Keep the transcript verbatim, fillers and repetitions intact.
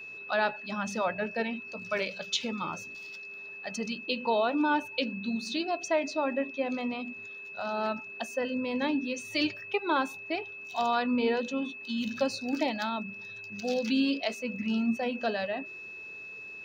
और आप यहाँ से ऑर्डर करें तो बड़े अच्छे मास्क। अच्छा जी, एक और मास्क एक दूसरी वेबसाइट से ऑर्डर किया मैंने। आ, असल में ना ये सिल्क के मास्क थे और मेरा जो ईद का सूट है ना वो भी ऐसे ग्रीन सा ही कलर है,